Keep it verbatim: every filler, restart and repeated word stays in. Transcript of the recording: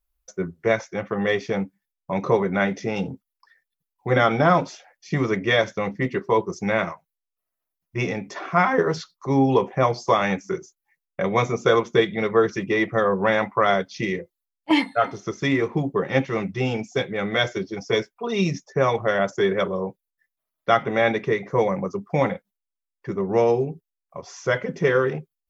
the best information on COVID nineteen. When I announced she was a guest on Future Focus Now, the entire School of Health Sciences at Winston-Salem State University gave her a Ram Pride cheer. Doctor Cecilia Hooper, interim dean, sent me a message and says, please tell her I said hello. Doctor Amanda K. Cohen was appointed to the role of Secretary